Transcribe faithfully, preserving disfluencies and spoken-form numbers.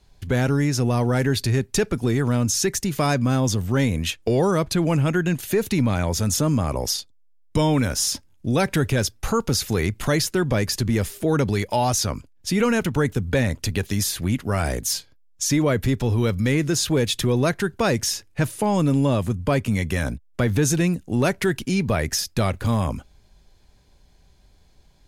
Batteries allow riders to hit typically around sixty-five miles of range or up to one hundred fifty miles on some models. Bonus, Lectric has purposefully priced their bikes to be affordably awesome, so you don't have to break the bank to get these sweet rides. See why people who have made the switch to electric bikes have fallen in love with biking again by visiting lectric e bikes dot com.